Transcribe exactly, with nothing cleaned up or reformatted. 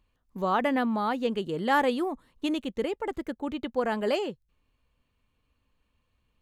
warden அம்மா எங்க எல்லாரையும் இன்னிக்கு திரைப்படத்துக்கு கூட்டிட்டு போறாங்களே...